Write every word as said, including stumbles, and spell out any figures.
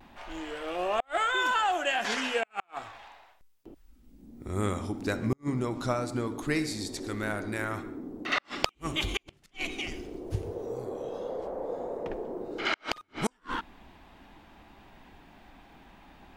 You're out of here! Uh, hope that moon don't cause no crazies to come out now. Huh.